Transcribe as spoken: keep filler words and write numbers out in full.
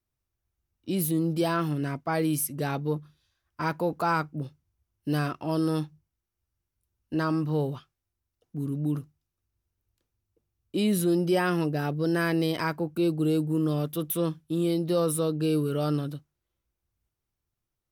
Izu ndị ahụ na Paris ga-abụ akụkọ akpụ na ọnụ na mba ụwa gburugburu. Izu ndị ahụ ga-abụ naanị akụkọ egwuregwu na ọtụtụ ihe ndị ọzọ ga-ewere ọnọdụ.